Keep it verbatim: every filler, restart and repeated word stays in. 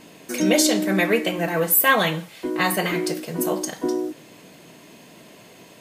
commission from everything that I was selling as an active consultant.